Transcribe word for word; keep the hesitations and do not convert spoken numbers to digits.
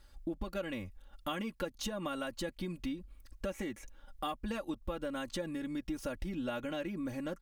उपकरणे आणि कच्च्या मालाच्या किमती तसेच आपल्या उत्पादनाच्या निर्मितीसाठी लागणारी मेहनत